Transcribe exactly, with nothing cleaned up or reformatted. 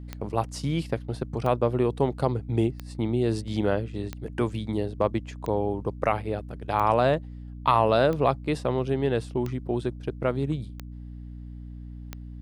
vlacích, tak jsme se pořád bavili o tom, kam my s nimi jezdíme, že jezdíme do Vídně s babičkou, do Prahy a tak dále, ale vlaky samozřejmě neslouží pouze k přepravě lidí.